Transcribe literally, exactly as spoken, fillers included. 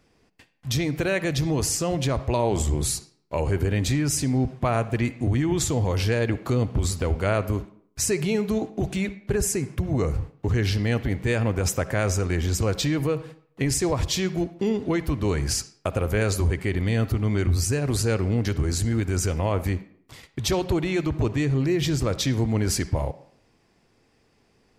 de entrega de moção de aplausos ao reverendíssimo Padre Wilson Rogério Campos Delgado, seguindo o que preceitua o regimento interno desta Casa Legislativa em seu artigo cento e oitenta e dois, através do requerimento número zero zero um de dois mil e dezenove, de autoria do Poder Legislativo Municipal.